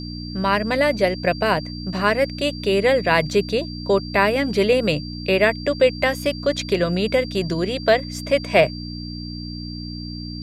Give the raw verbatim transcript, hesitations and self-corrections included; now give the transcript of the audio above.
मार्मला जलप्रपात भारत के केरल राज्य के कोट्टायम जिले में एराट्टुपेट्टा से कुछ किलोमीटर की दूरी पर स्थित है।